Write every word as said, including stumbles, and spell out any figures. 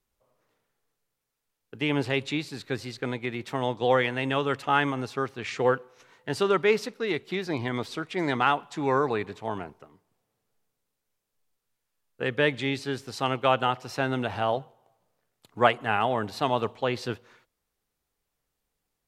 The demons hate Jesus because he's going to get eternal glory, and they know their time on this earth is short. And so they're basically accusing him of searching them out too early to torment them. They beg Jesus, the Son of God, not to send them to hell right now or into some other place of